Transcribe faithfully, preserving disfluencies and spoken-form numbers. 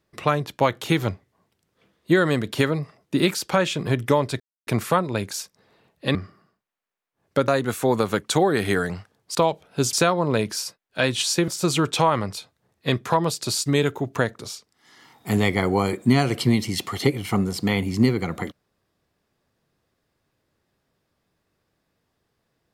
complaint by Kevin. You remember Kevin, the ex-patient who'd gone to confront Lex, and but the day before the Victoria hearing, stopped his Selwyn Lex, aged seven, his retirement, and promised to medical practice. And they go, well, now the community's protected from this man, he's never going to practice.